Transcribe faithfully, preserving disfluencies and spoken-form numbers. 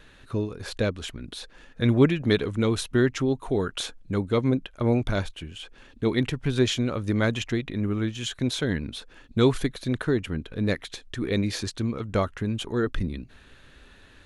establishments, and would admit of no spiritual courts, no government among pastors, no interposition of the magistrate in religious concerns, no fixed encouragement annexed to any system of doctrines or opinion.